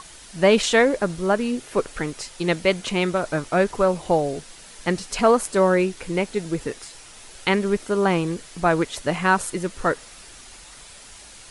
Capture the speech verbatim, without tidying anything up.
They show a bloody footprint in a bedchamber of Oakwell Hall, and tell a story connected with it, and with the lane by which the house is approached.